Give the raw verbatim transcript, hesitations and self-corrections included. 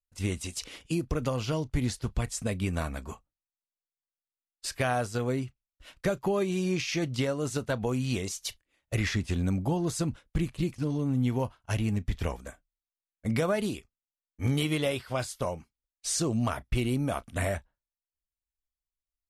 ответить и продолжал переступать с ноги на ногу. «Сказывай, какое еще дело за тобой есть?» — решительным голосом прикрикнула на него Арина Петровна. «Говори, не виляй хвостом, с ума переметная!»